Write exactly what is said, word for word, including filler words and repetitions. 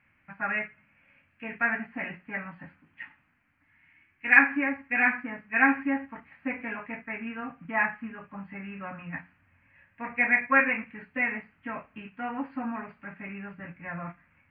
a saber que el Padre Celestial nos escuchó. Gracias, gracias, gracias, porque sé que lo que he pedido ya ha sido concedido, amigas. Porque recuerden que ustedes, yo y todos somos los preferidos del Creador.